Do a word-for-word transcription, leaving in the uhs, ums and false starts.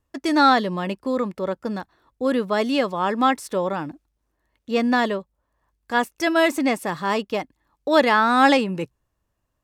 ഇരുപത്തിനാല് മണിക്കൂറും തുറക്കുന്ന ഒരു വലിയ വാൾമാർട്ട് സ്റ്റോറാണ്; എന്നാലോ, കസ്റ്റമേഴ്സിനെ സഹായിക്കാൻ ഒരാളെയും വെ